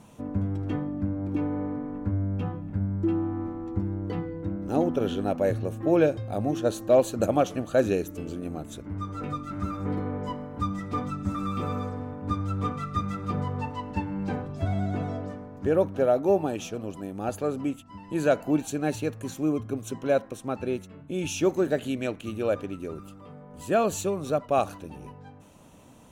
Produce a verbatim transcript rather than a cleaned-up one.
Наутро жена поехала в поле, а муж остался домашним хозяйством заниматься. Пирог пирогом, а еще нужно и масло сбить, и за курицей наседкой с выводком цыплят посмотреть, и еще кое-какие мелкие дела переделать. Взялся он за пахтанье.